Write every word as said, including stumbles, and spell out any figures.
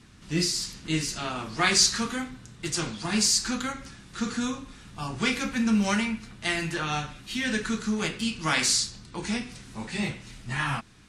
This is a rice cooker. It's a rice cooker. Cuckoo, uh, wake up in the morning and uh, hear the cuckoo and eat rice. Okay? Okay. Now.